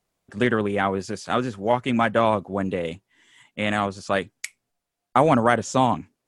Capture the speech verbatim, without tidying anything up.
literally, I was just I was just walking my dog one day, and I was just like, I want to write a song.